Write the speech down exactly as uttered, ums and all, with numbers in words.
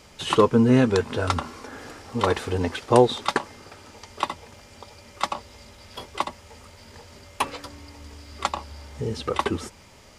to stop in there, but um, wait for the next pulse. It's about two.